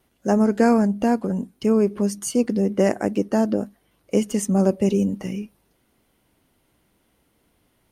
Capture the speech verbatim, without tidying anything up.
La morgaŭan tagon tiuj postsignoj de agitado estis malaperintaj.